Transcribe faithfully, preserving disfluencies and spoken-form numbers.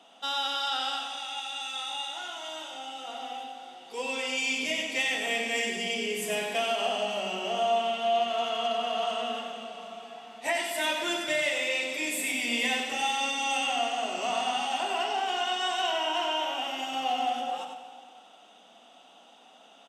कोई ये कह नहीं सका है सब पे किसी अता।